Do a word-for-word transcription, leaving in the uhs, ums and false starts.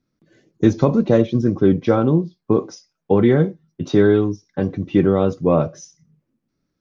His publications include journals, books, audio, materials, and computerized works.